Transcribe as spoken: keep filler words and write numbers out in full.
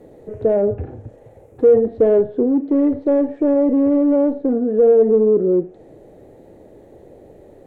Când săsute s-aș rila sunt jalurut.